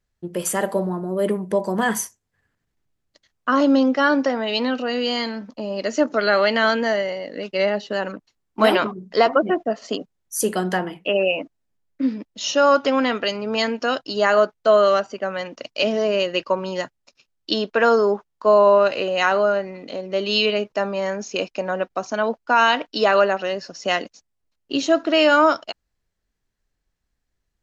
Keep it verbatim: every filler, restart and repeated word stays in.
empezar como a mover un poco más. Ay, me encanta y me viene re bien. Eh, gracias por la buena onda de, de querer ayudarme. No, Bueno, la cosa es así. sí, contame. Eh, yo tengo un emprendimiento y hago todo básicamente. Es de, de comida. Y produzco, eh, hago el, el delivery también si es que no lo pasan a buscar y hago las redes sociales. Y yo creo